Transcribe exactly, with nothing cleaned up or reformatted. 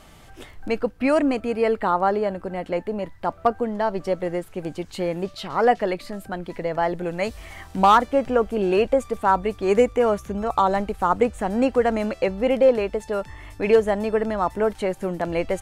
మీకు pure material కావాలి అనుకున్నట్లయితే మీరు తప్పకుండా విజయ్ బ్రదర్స్కి విజిట్ చేయండి. చాలా కలెక్షన్స్ మనకి ఇక్కడ అవైలబుల్ ఉన్నాయి. మార్కెట్లోకి లేటెస్ట్ ఫ్యాబ్రిక్ ఏదైతే వస్తుందో అలాంటి ఫ్యాబ్రిక్స్ అన్నీ కూడా మేము ఎవ్రీడే లేటెస్ట్ వీడియోస్ అన్నీ కూడా మేము అప్లోడ్ చేస్తూ ఉంటాం. లేటెస్ట్